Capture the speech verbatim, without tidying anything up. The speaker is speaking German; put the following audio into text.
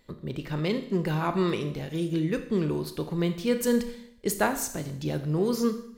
und Medikamentengaben in der Regel lückenlos dokumentiert sind, ist das bei den Diagnosen